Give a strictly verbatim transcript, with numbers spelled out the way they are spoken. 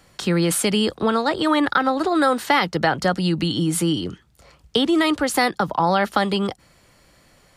Curious City want to let you in on a little-known fact about W B E Z. eighty-nine percent of all our funding